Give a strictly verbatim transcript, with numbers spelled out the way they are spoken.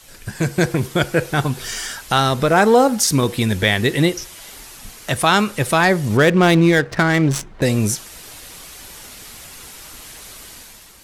but, um, uh, but I loved Smokey and the Bandit, and it. If I'm if I've read my New York Times things